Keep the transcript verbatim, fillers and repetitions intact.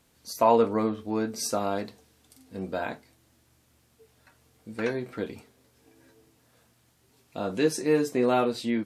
Solid rosewood side and back. Very pretty. Uh, this is the Loudest You